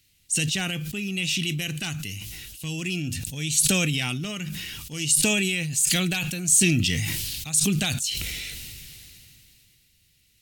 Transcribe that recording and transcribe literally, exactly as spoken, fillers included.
să ceară pâine și libertate, făurind o istorie a lor, o istorie scăldată în sânge. Ascultați!